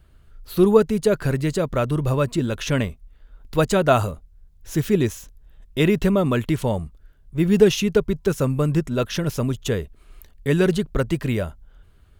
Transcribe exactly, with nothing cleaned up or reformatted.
सुरुवातीच्या खरजेच्या प्रादुर्भावाची लक्षणे त्वचादाह, सिफिलीस, एरिथेमा मल्टीफॉर्म, विविध शीतपित्त संबंधित लक्षण समुच्चय, ऍलर्जीक प्रतिक्रिया.